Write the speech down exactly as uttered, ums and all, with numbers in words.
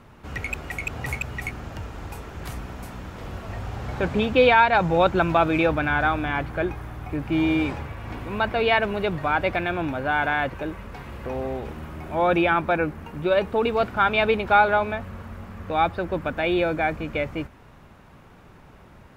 तो ठीक है यार, अब बहुत लंबा वीडियो बना रहा हूँ मैं आजकल, क्योंकि मतलब यार मुझे बातें करने में मज़ा आ रहा है आजकल। तो और यहाँ पर जो है थोड़ी बहुत खामियां भी निकाल रहा हूँ मैं, तो आप सबको पता ही होगा कि कैसी